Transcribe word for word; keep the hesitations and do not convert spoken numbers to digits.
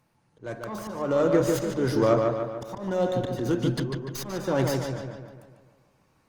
La cancérologue, fou de joie, prend note de ses hôpitaux sans le faire exprès.